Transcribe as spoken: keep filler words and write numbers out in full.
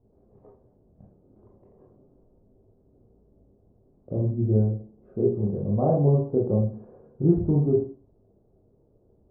Dann wieder Schwächung der Normalmonster, dann Rüstung durch